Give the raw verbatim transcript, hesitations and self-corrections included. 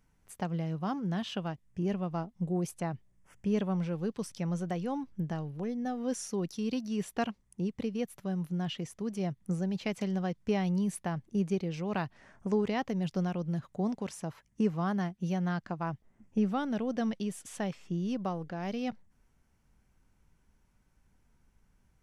Представляю вам нашего первого гостя. В первом же выпуске мы задаем довольно высокий регистр и приветствуем в нашей студии замечательного пианиста и дирижера, лауреата международных конкурсов Ивана Янакова. Иван родом из Софии, Болгарии.